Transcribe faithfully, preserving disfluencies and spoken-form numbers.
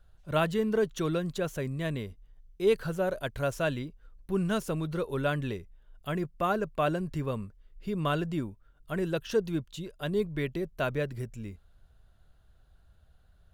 राजेंद्र चोलनच्या सैन्याने एक हजार अठरा साली पुन्हा समुद्र ओलांडले आणि पाल पालंथिवम ही मालदीव आणि लक्षद्वीपची अनेक बेटे ताब्यात घेतली.